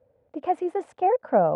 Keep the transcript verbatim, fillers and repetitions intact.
Because he's a scarecrow.